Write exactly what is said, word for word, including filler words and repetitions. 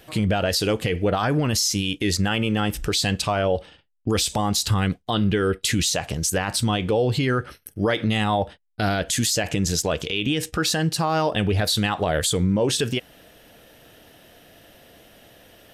Talking about, I said, okay, what I want to see is ninety-ninth percentile response time under two seconds. That's my goal here. Right now, uh, two seconds is like eightieth percentile, and we have some outliers. So most of the